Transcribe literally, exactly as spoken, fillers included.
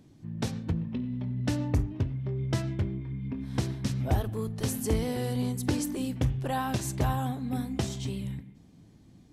Varbūt tas dzēriens bija stiprāks, kā man šķiet.